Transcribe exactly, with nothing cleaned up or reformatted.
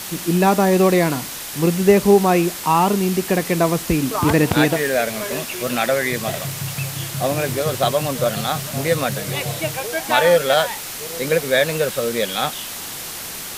ഇല്ലാതായതോടെയാണ് മൃതദേഹവുമായി ആറ് നീന്തിക്കിടക്കേണ്ട അവസ്ഥയിൽ ഇവരെത്തിയത്. ഒരു നടപടി മാത്രം அவங்களுக்கு ஒரு சபை கொண்டு வரணும்னா முடிய மாட்டேங்குது. மறையூரில் எங்களுக்கு வேணுங்கிற சௌகரியம்லாம்